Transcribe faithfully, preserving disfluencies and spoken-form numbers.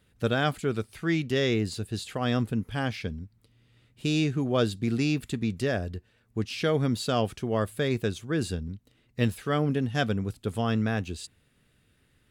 that after the three days of his triumphant passion, he who was believed to be dead would show himself to our faith as risen, enthroned in heaven with divine majesty.